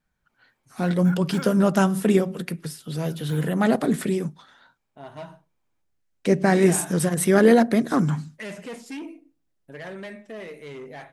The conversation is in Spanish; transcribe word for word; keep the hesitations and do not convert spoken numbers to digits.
Algo un poquito no tan frío, porque pues, o sea, yo soy re mala para el frío. Ajá. ¿Qué tal es? O Mira, sea, ¿sí vale la pena o no? es que sí, realmente eh,